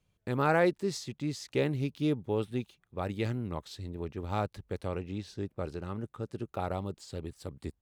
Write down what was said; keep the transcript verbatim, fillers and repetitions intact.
M R I تہٕ C T scan ہٮ۪کہِ بوزنٕکۍ واریٛاہَن نقصَن ہٕنٛدۍ وجوہات پیتھولوجی سۭتۍ پرزناونہٕ خٲطرٕ کارآمد ثٲبت سپدِتھ۔